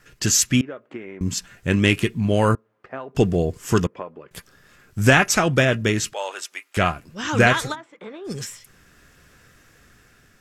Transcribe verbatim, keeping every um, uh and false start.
to speed up games and make it more palpable for the public. That's how bad baseball has gotten. Wow, That's, not less innings.